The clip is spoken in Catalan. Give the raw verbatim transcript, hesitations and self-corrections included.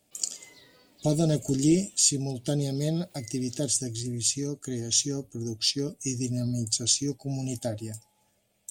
Poden acollir simultàniament activitats d'exhibició, creació, producció i dinamització comunitària.